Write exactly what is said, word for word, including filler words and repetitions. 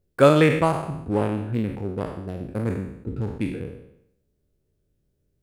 ꯀꯪꯂꯩꯄꯥꯛ ꯋꯥꯡ ꯍꯥꯏꯅ ꯀꯧꯕ ꯂꯥꯏꯔꯤꯛ ꯑꯃꯗ ꯄꯨꯊꯣꯛꯄꯤꯕꯅꯤ꯫